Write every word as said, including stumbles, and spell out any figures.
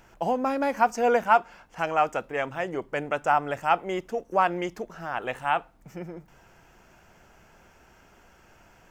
โอ้ไม่ไม่ครับเชิญเลยครับทางเราจัดเตรียมให้อยู่เป็นประจำเลยครับมีทุกวันมีทุกหาดเลยครับ